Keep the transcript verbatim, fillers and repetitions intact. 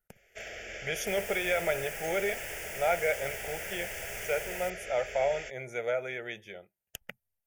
Vishnupriya, Manipuri, Naga and Kuki settlements are found in the valley region.